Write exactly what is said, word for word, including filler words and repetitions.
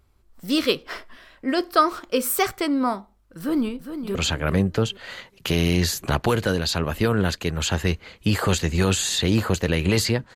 Viré. Le temps est certainement venu, venu. Los sacramentos, que es la puerta de la salvación, las que nos hace hijos de Dios e hijos de la Iglesia.